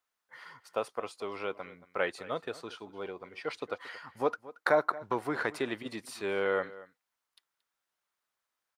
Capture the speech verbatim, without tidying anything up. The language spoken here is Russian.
Стас просто уже там про эти ноты, я слышал, говорил, там еще что-то. Вот как бы вы хотели видеть э,